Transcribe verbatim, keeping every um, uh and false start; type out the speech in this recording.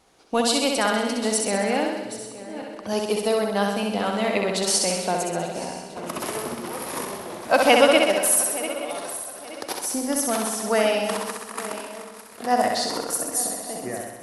Once you get down into this area, like if there were nothing down there, it would just stay fuzzy like that. Okay, look at this. See, this one's way, that actually looks like something. Yeah.